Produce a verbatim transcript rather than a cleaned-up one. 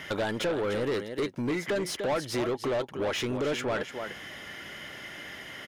ढगांच्या वळेरेंत एक Milton spot zero cloth washing brush वाड.